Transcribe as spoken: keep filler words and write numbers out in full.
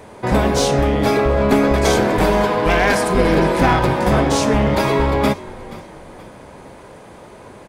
Country, last week I'm country.